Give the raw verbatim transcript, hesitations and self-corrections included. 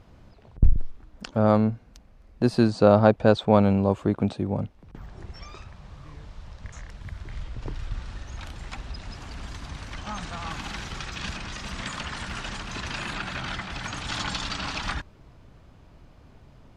Um, this is uh, high pass one and low frequency one.